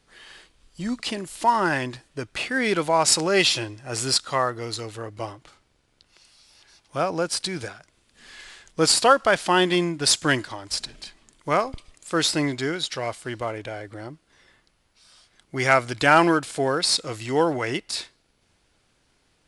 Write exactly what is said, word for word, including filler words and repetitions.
you can find the period of oscillation as this car goes over a bump. Well, let's do that. Let's start by finding the spring constant. Well, first thing to do is draw a free body diagram. We have the downward force of your weight